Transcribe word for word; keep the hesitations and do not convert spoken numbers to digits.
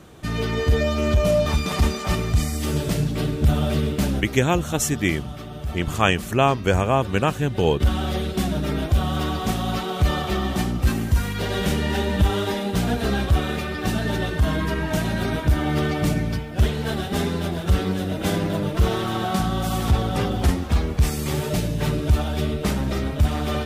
מקהל חסידים עם חיים פלם והרב מנחם ברוד.